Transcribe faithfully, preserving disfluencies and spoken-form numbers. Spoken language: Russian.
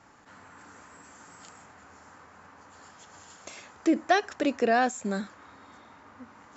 ты так прекрасна